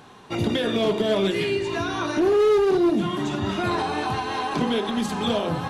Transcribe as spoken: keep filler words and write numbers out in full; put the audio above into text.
Come here, little girlie. Woo. Come here, give me some love.